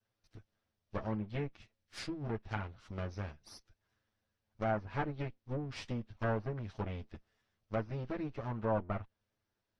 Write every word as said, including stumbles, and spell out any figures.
و آن یک شور تلخ مزه است و از هر یک گوشتی تازه می‌خورید و زیوری که آن را بر